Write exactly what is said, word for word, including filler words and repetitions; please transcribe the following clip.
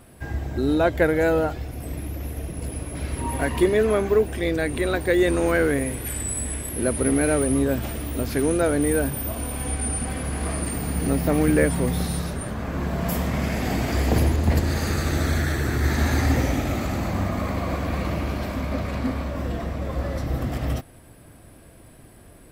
La Cargada, aquí mismo en Brooklyn, aquí en la calle nueve, la primera avenida, la segunda avenida, no está muy lejos.